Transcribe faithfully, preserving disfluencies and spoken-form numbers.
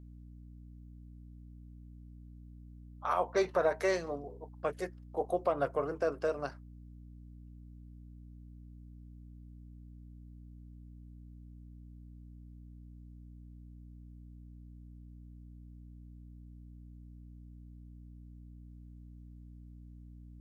Ah, ok, ¿para qué? ¿Para qué ocupan la corriente alterna?